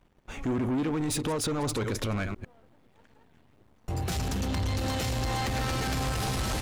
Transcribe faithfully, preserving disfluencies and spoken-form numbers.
и урегулирования ситуации на востоке страны.